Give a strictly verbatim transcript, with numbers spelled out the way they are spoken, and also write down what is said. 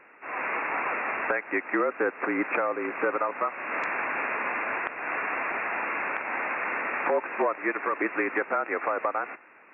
Thank you, Q S at three Charlie seven Alpha. Fox one, uniform Italy, Japan, your five by nine.